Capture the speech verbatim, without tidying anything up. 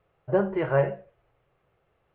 d'intérêt